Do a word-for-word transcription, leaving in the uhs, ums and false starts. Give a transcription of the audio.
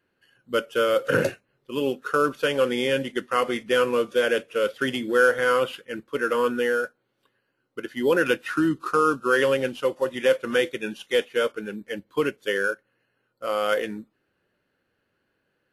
But uh, the little curve thing on the end, you could probably download that at uh, three D Warehouse and put it on there. But if you wanted a true curved railing and so forth, you'd have to make it in SketchUp and, and put it there. Uh, and